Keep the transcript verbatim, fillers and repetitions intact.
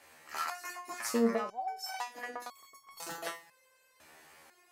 Two bubbles.